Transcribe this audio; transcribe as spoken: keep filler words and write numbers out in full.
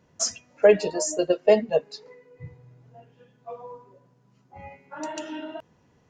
prejudice the defendant.